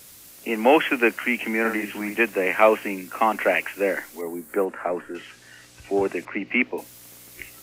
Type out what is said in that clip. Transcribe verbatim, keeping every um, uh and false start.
in most of the Cree communities, we did the housing contracts there, where we built houses for the Cree people.